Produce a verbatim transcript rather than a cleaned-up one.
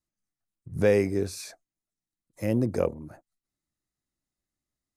Vegas, and the government